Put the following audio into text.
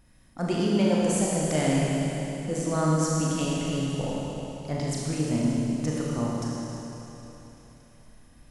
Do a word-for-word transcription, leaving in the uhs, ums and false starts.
On the evening of the second day, his lungs became painful and his breathing difficult.